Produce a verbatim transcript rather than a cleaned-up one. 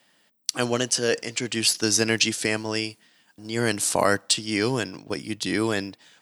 I wanted to introduce the Zenergy family near and far to you and what you do. And